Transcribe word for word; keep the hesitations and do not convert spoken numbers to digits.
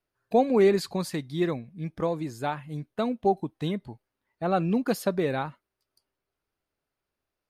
Como eles conseguiram improvisar em tão pouco tempo, ela nunca saberá.